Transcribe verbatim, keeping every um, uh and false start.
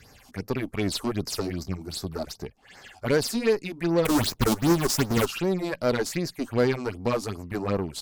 которые происходят в союзном государстве. Россия и Беларусь продлили соглашение о российских военных базах в Беларуси.